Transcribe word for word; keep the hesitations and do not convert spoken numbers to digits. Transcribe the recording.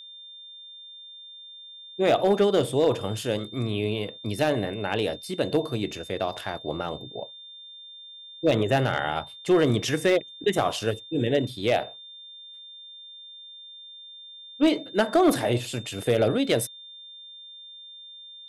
对，欧洲的所有城市，你你在哪哪里啊？基本都可以直飞到泰国曼谷。对，你在哪儿啊？就是你直飞一个小时绝对没问题。瑞那更才是直飞了，瑞典